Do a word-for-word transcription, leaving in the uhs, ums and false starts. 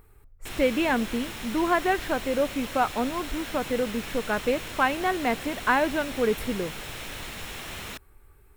স্টেডিয়ামটি দু হাজার সতেরো ফিফা অনূর্ধ্ব সতেরো বিশ্বকাপের ফাইনাল ম্যাচের আয়োজন করেছিল।